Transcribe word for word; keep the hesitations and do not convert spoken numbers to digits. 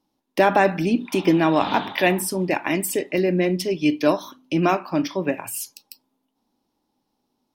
Dabei blieb die genaue Abgrenzung der Einzelelemente jedoch immer kontrovers.